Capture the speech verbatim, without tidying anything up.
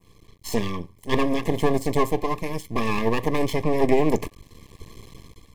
So, I'm not going to turn this into a football cast, but I recommend checking out a game. The